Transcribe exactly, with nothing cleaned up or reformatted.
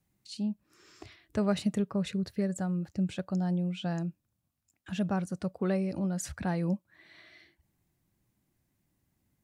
to właśnie tylko się utwierdzam w tym przekonaniu, że, że bardzo to kuleje u nas w kraju.